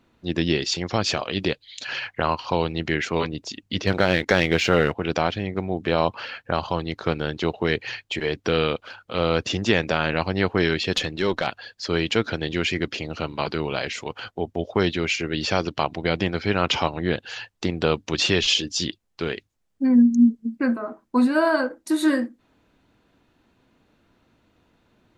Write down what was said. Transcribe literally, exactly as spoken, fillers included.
你的野心放小一点，然后你比如说你一天干干一个事儿或者达成一个目标，然后你可能就会觉得呃挺简单，然后你也会有一些成就感，所以这可能就是一个平衡吧。对我来说，我不会就是一下子把目标定得非常长远，定得不切实际。对。嗯，是的，我觉得就是